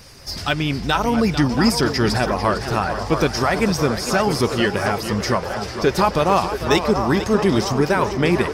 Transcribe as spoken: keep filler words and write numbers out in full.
I mean, not only do researchers have a hard time, but the dragons themselves appear to have some trouble. To top it off, they could reproduce without mating.